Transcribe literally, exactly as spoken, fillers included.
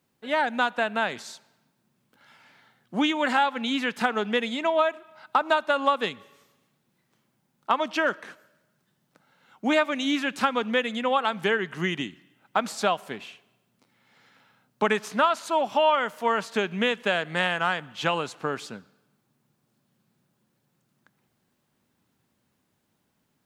Yeah, I'm not that nice. We would have an easier time admitting, you know what? I'm not that loving. I'm a jerk. We have an easier time admitting, you know what? I'm very greedy. I'm selfish. But it's not so hard for us to admit that, man, I am a jealous person.